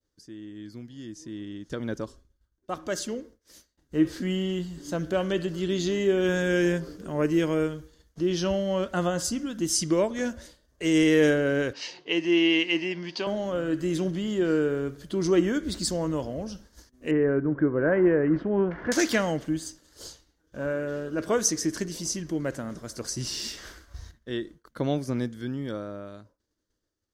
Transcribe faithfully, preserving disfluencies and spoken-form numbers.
C'est zombies et c'est Terminator. Par passion. Et puis, ça me permet de diriger, euh, on va dire, euh, des gens euh, invincibles, des cyborgs, et, euh, et, des, et des mutants, euh, des zombies euh, plutôt joyeux, puisqu'ils sont en orange. Et euh, donc, euh, voilà, et, euh, ils sont très taquins en plus. Euh, la preuve, c'est que c'est très difficile pour m'atteindre à cette heure-ci. Et comment vous en êtes venu à,